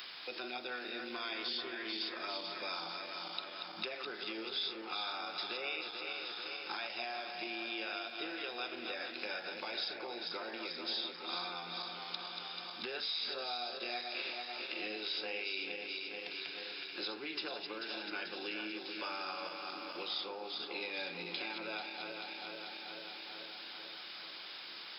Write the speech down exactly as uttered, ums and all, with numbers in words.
with another in my series of uh, deck reviews. Uh, today I have the uh, Theory eleven deck, uh, the Bicycle Guardians. Um, this uh, deck is a is a retail version, I believe, uh, was sold in Canada.